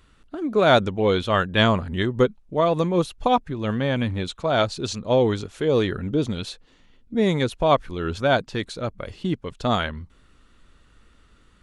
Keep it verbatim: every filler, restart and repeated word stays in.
I'm glad the boys aren't down on you, but while the most popular man in his class isn't always a failure in business, being as popular as that takes up a heap of time.